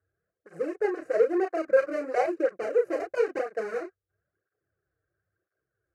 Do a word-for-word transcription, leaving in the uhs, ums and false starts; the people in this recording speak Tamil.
ஜீத்தமிழ் சரிகமப்பா ப்ரோக்ராம்ல என் பையன் செலக்ட் ஆயிட்டாக்கா.